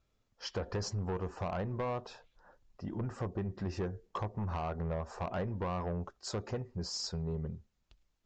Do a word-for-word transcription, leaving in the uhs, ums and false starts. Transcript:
Stattdessen wurde vereinbart, die unverbindliche Kopenhagener Vereinbarung zur Kenntnis zu nehmen.